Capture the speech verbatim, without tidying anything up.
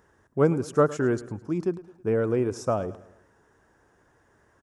When the structure is completed, they are laid aside.